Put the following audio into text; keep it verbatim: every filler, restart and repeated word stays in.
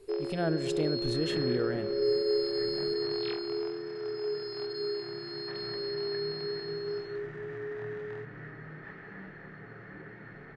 You cannot understand the position we are in.